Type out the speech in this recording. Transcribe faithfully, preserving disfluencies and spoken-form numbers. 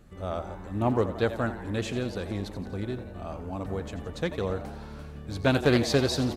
Uh, a number of different initiatives that he has completed, uh, one of which in particular is benefiting citizens